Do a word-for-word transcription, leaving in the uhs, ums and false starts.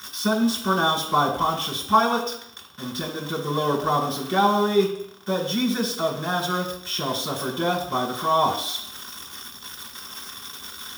Sentence pronounced by Pontius Pilate, intendant of the lower province of Galilee, that Jesus of Nazareth shall suffer death by the cross.